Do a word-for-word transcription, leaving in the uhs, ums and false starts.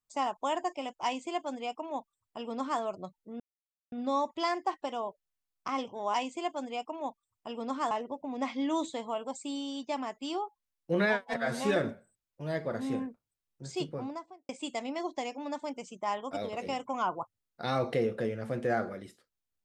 O sea, la puerta que le, ahí sí le pondría como algunos adornos. N- No plantas, pero algo. Ahí sí le pondría como algunos, ad- algo como unas luces o algo así llamativo. Una O una, decoración, una mm, decoración. Ese sí, como tipo. una fuentecita. A mí me gustaría como una fuentecita, algo que Ah, tuviera ok. que ver con agua. Ah, ok, ok, una fuente de agua, listo.